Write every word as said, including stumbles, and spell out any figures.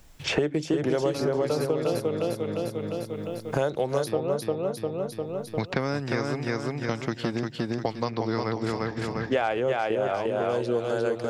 Şey peki bire başladıktan sonra sonra sonra sonra sonra he ondan sonra sonra sonra sonra muhtemelen yazım yazım şu an çok iyi çok iyi ondan dolayı oluyor oluyor oluyor. Ya yok ya ya ya bence onunla alakalı.